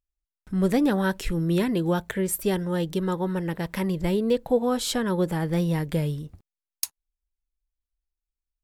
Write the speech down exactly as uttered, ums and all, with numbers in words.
Mũthenya wa Kiumia nĩguo Akristiano aingĩ magomanaga kanitha-inĩ kũgoca na gũthathaiya Ngai.